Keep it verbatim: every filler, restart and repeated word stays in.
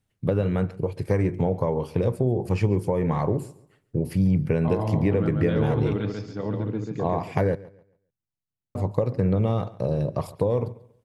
بدل ما انت تروح تكريت موقع وخلافه، فشوبيفاي معروف وفي براندات اه كبيره تمام، اللي هي بتبيع من وورد عليه. بريس، زي وورد بريس كده. اه حاجه. فكرت ان انا آه، اختار